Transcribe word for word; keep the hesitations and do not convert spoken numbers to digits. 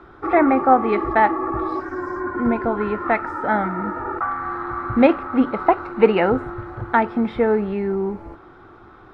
After I make all the effects, make all the effects, um, make the effect videos, I can show you